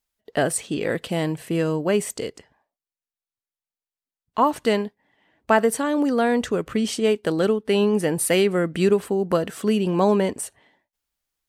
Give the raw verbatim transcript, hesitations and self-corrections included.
us here can feel wasted. Often, by the time we learn to appreciate the little things and savor beautiful but fleeting moments,